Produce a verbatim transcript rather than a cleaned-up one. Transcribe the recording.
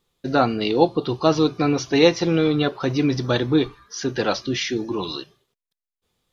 Данный опыт указывает на настоятельную необходимость борьбы с этой растущей угрозой.